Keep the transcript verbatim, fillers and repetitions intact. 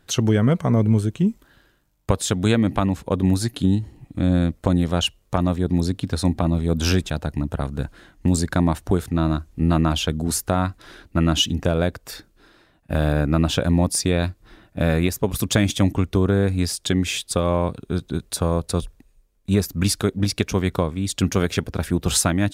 Potrzebujemy pana od muzyki? Potrzebujemy panów od muzyki, yy, ponieważ panowie od muzyki to są panowie od życia tak naprawdę. Muzyka ma wpływ na, na nasze gusta, na nasz intelekt, yy, na nasze emocje. Yy, jest po prostu częścią kultury, jest czymś, co, co, co jest blisko, bliskie człowiekowi, z czym człowiek się potrafi utożsamiać